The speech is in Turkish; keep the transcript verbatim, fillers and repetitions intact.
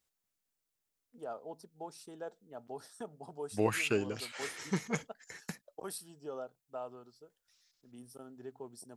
Ya o tip boş şeyler ya boş boş boş şeyler. Boş, boş videolar daha doğrusu. Bir insanın direkt hobisine